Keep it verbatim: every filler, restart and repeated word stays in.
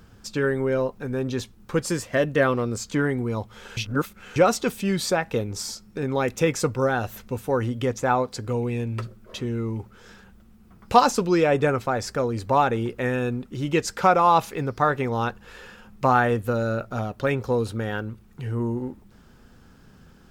steering wheel and then just puts his head down on the steering wheel just a few seconds and like takes a breath before he gets out to go in to possibly identify Scully's body. And he gets cut off in the parking lot by the uh, plainclothes man who